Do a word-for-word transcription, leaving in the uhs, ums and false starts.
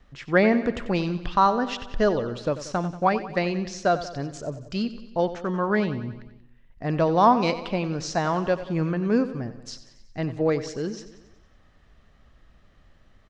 ran between polished pillars of some white-veined substance of deep ultramarine, and along it came the sound of human movements and voices,